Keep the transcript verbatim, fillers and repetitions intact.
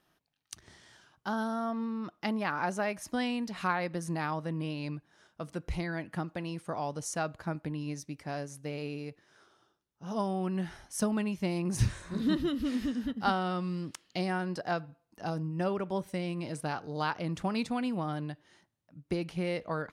Um, and yeah, as I explained, Hybe is now the name of the parent company for all the sub companies because they own so many things. um, and a, a notable thing is that la- in twenty twenty-one, Big Hit or